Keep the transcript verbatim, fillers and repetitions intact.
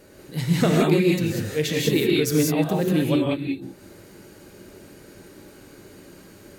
Yeah, we can actually, because I mean, ultimately what we